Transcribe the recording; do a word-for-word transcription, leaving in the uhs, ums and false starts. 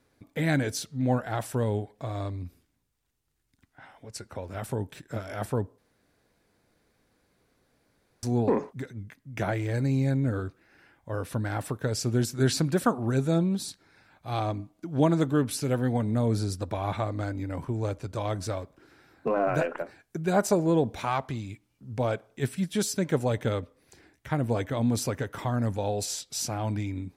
and it's more Afro, um, what's it called? Afro, uh, Afro, a little hmm. G- Guyanian or, or from Africa. So there's, there's some different rhythms. Um, one of the groups that everyone knows is the Baha Men, you know, Who Let the Dogs Out. Uh, that, okay. That's a little poppy, but if you just think of like a kind of like almost like a carnival sounding